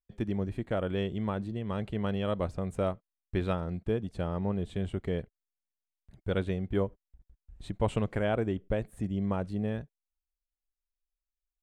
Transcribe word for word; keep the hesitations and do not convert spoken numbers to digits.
di modificare le immagini, ma anche in maniera abbastanza pesante, diciamo, nel senso che, per esempio, si possono creare dei pezzi di immagine